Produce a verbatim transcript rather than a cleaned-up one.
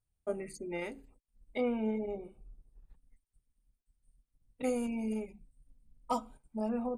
なんですね。ええええ。あ、なるほ